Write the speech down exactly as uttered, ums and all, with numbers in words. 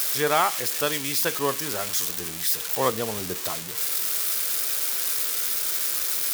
Gerà è stata rivista e Crew Artisan sono state riviste. Ora andiamo nel dettaglio.